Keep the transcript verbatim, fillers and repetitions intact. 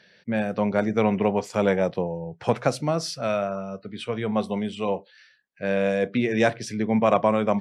με τον καλύτερο τρόπο, θα έλεγα, το podcast μας. Το επεισόδιο μας, νομίζω, επί διάρκεισε λίγο παραπάνω, ήταν